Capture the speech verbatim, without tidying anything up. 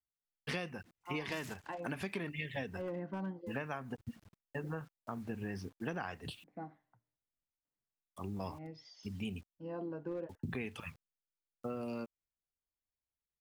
غادة، هي اه غادة، انا ايوه فاكر ان هي غادة. ايوه هي فعلا غير. غادة عبد غادة عبد الرازق، غادة عادل. صح. الله ماشي اديني. يلا دورك. اوكي طيب. آه